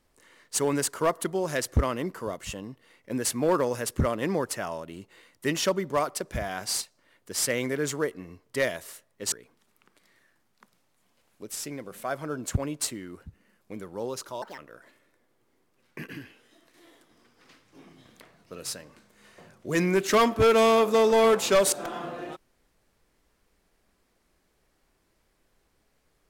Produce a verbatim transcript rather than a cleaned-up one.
So when this corruptible has put on incorruption, and this mortal has put on immortality, then shall be brought to pass the saying that is written, death is free. Let's sing number five hundred twenty-two, When the Roll is Called Yonder. Let us sing. When the trumpet of the Lord shall sound,